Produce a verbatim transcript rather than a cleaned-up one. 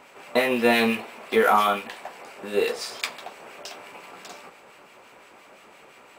and then you're on this.